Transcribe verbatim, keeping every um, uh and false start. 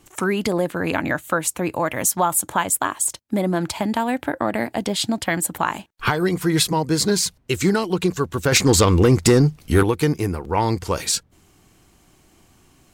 Free delivery on your first three orders while supplies last. Minimum ten dollars per order. Additional terms apply. Hiring for your small business? If you're not looking for professionals on LinkedIn, you're looking in the wrong place.